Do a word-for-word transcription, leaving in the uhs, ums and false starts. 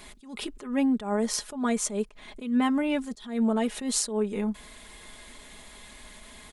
You will keep the ring, Doris, for my sake, in memory of the time when I first saw you.